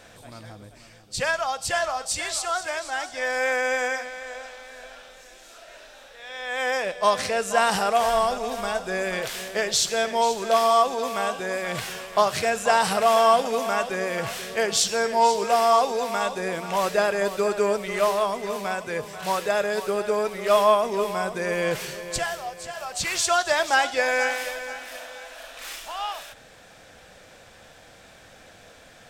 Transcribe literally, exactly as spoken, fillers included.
خونن همه. چرا چرا چی شده مگه آخه زهرا اومده عشق مولا اومده آخه زهرا اومده عشق مولا اومده مادر دو دنیا اومده مادر دو دنیا اومده. چرا چرا چی شده مگه